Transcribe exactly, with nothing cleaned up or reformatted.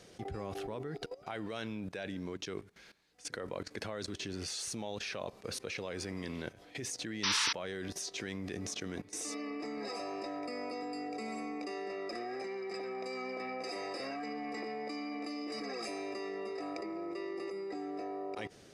Peter Roth Robert. I run Daddy Mojo Cigar Box Guitars, which is a small shop uh, specializing in uh, history-inspired stringed instruments. I